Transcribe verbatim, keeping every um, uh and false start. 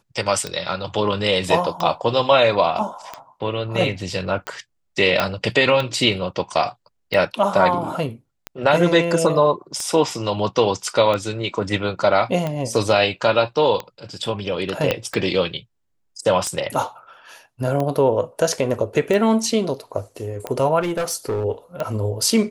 てますね。あの、ボロネーゼとか。あこの前あ、は、あ、ボロネーはい。ゼじゃなくて、あの、ペペロンチーノとかやっああ、たり、はい。なるべくそえのソースの素を使わずに、こう自分かー、ら、素ええ材からと、あと調味料を入れはい。て作るようにしてますね。あ、なるほど。確かになんかペペロンチーノとかってこだわり出すと、あの、シン